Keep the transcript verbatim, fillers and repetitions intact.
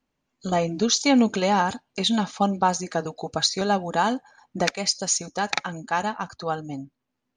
La indústria nuclear és una font bàsica d'ocupació laboral d'aquesta ciutat encara actualment.